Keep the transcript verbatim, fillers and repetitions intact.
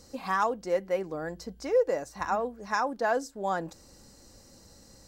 How did they learn to do this? How, how does one